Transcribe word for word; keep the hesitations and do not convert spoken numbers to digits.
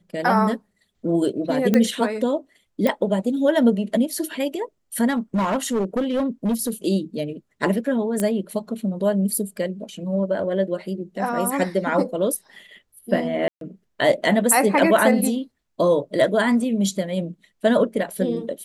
الكلام اه، ده. و- في وبعدين هدك مش شوية. حاطه. لا، وبعدين هو لما بيبقى نفسه في حاجه، فانا ما اعرفش هو كل يوم نفسه في ايه. يعني على فكره هو زيك فكر في موضوع إن نفسه في كلب، عشان هو بقى ولد وحيد وبتاع، فعايز اه. حد معاه وخلاص. مم. فانا بس عايز حاجة الاجواء تسليه. عندي، اه الاجواء عندي مش تمام. فانا قلت لا، في مم. ال-